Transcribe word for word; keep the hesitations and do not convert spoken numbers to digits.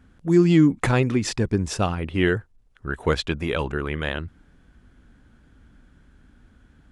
"Will you kindly step inside here?" requested the elderly man.